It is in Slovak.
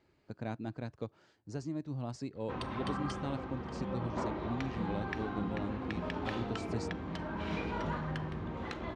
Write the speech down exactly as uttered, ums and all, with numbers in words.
krát nakrátko. Zaznieme tu hlasy o, lebo sme stále v kontexte toho, že sa blíži leto do Dovolenky a je to z cesty.